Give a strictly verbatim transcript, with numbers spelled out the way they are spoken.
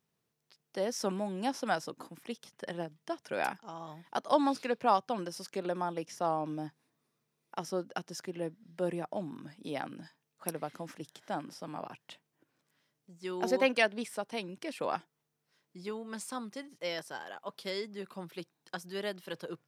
det är så många som är så konflikträdda, tror jag. Ja. Att om man skulle prata om det så skulle man liksom, alltså att det skulle börja om igen, själva konflikten som har varit. Jo. Alltså jag tänker att vissa tänker så. Jo, men samtidigt är det så här, okej, okay, du är konflikt, alltså du är rädd för att ta upp